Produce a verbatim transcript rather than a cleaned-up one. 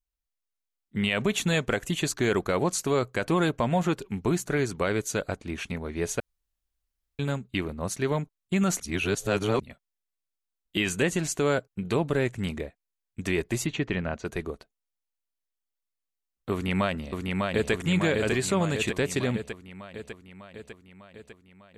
Необычное практическое руководство, которое поможет быстро избавиться от лишнего веса и выносливым и наслаждению. Издательство «Добрая книга», две тысячи тринадцатый год. Внимание, внимание! Эта книга адресована читателям